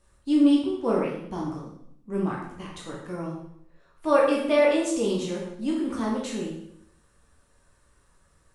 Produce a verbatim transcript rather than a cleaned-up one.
"You needn't worry, Bungle," remarked the Patchwork Girl, "for if there is danger, you can climb a tree."